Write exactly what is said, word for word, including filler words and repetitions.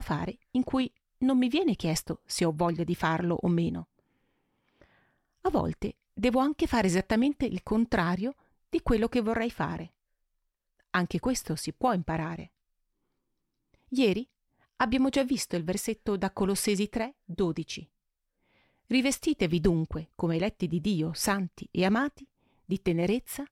fare in cui non mi viene chiesto se ho voglia di farlo o meno. A volte devo anche fare esattamente il contrario di quello che vorrei fare. Anche questo si può imparare. Ieri abbiamo già visto il versetto da Colossesi tre, dodici. Rivestitevi dunque, come eletti di Dio, santi e amati, di tenerezza,